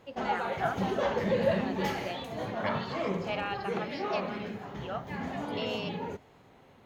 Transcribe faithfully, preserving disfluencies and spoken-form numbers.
E come Anna, una delle ragazze, c'era la famiglia con mio zio e